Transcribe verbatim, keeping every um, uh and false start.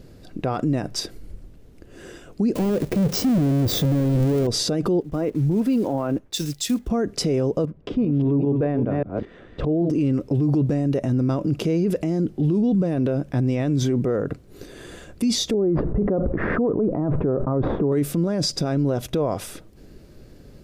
dot net. We are continuing the Sumerian royal cycle by moving on to the two-part tale of King Lugalbanda, told in Lugalbanda and the Mountain Cave and Lugalbanda and the Anzu Bird. These stories pick up shortly after our story from last time left off.